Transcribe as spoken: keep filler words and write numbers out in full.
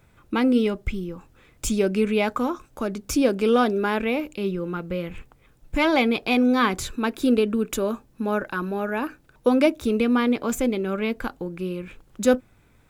mang'iyo piyo, tiyo gi rieko kod tiyo gi lony mare e yo maber. Pele ne en ng'at ma kinde duto mor amora, onge kinde mane osenenore ka oger. Jo